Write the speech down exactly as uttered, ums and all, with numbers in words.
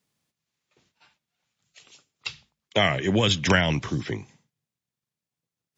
Ah, it was drown proofing.